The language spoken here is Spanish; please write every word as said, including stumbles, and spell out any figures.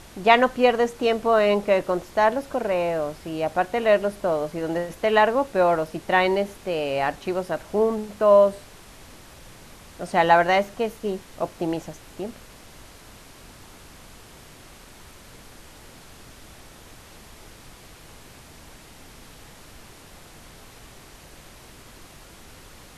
ya no pierdes tiempo en que contestar los correos y aparte leerlos todos, y donde esté largo, peor, o si traen este archivos adjuntos. O sea, la verdad es que sí, optimizas tu tiempo.